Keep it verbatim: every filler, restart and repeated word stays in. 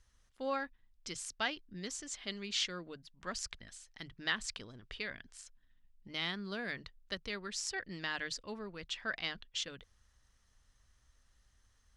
For, despite Missus Henry Sherwood's brusqueness and masculine appearance, Nan learned that there were certain matters over which her aunt showed